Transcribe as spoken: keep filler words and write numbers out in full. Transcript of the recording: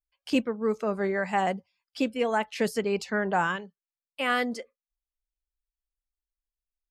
keep a roof over your head, keep the electricity turned on. And